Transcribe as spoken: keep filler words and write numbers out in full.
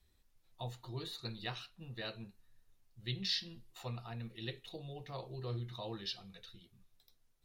Auf größeren Yachten werden Winschen von einem Elektromotor oder hydraulisch angetrieben.